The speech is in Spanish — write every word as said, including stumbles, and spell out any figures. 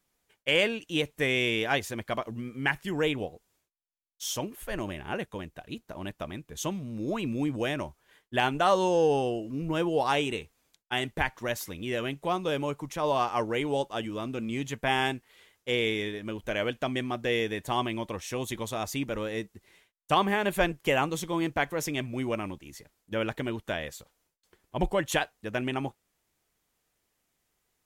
Él y este... Ay, se me escapa. Matthew Raywald. Son fenomenales comentaristas, honestamente. Son muy, muy buenos. Le han dado un nuevo aire a Impact Wrestling. Y de vez en cuando hemos escuchado a, a Raywald ayudando en New Japan. Eh, me gustaría ver también más de, de Tom en otros shows y cosas así. Pero eh, Tom Hannifan quedándose con Impact Wrestling es muy buena noticia. De verdad es que me gusta eso. Vamos con el chat. Ya terminamos.